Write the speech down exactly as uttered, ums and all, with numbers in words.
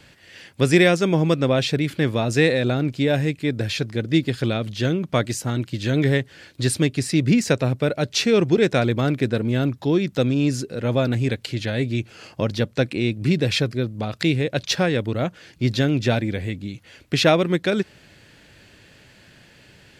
वज़ीर-ए-आज़म मोहम्मद नवाज शरीफ ने वाज़ेह ऐलान किया है कि दहशतगर्दी के खिलाफ जंग पाकिस्तान की जंग है, जिसमें किसी भी सतह पर अच्छे और बुरे तालिबान के दरमियान कोई तमीज़ रवा नहीं रखी जाएगी और जब तक एक भी दहशतगर्द बाकी है, अच्छा या बुरा, ये जंग जारी रहेगी। पेशावर में कल